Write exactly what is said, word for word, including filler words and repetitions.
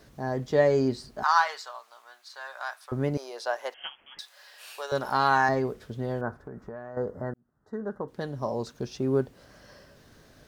uh, Jay's eyes on them, and so uh, for many years I hit with an eye which was near enough to a J, and two little pinholes, because she would